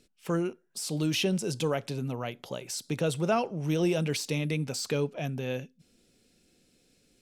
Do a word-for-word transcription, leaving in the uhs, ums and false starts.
for solutions is directed in the right place, because without really understanding the scope and the